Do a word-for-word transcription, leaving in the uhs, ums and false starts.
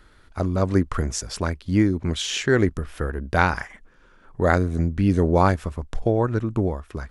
A lovely princess like you must surely prefer to die rather than be the wife of a poor little dwarf like